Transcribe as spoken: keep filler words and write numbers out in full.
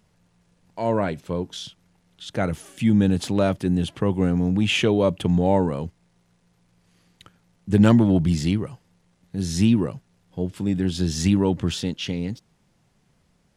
All right, folks. Just got a few minutes left in this program. When we show up tomorrow, the number will be zero. Zero. Hopefully there's a zero percent chance